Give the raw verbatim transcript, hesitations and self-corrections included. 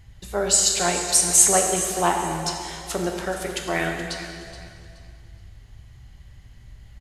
Fur is stripes and slightly flattened from the perfect ground.